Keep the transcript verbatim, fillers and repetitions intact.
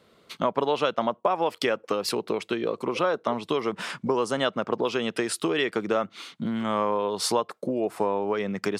продолжать там от Павловки, от всего того, что ее окружает. Там же тоже было занятное продолжение этой истории, когда Сладков, военный корреспондент,